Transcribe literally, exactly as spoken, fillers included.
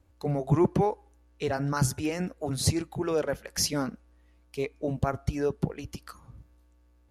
Como grupo eran más bien un círculo de reflexión que un partido político.